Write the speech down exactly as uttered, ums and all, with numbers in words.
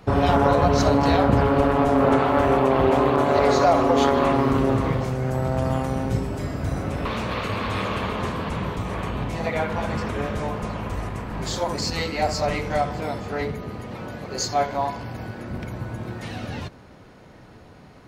Lavrov Santiago. Запуск. Indigo Climax to vertical. This is what we see the outside aircraft two and three with their smoke on.